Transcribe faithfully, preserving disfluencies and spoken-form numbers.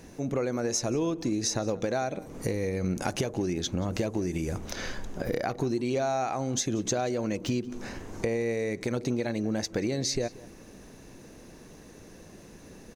un problema de salut i s'ha d'operar, eh, a qui acudís, no? A qui acudiria? Eh, acudiria a un cirurgià i a un equip eh, que no tinguera ninguna experiència.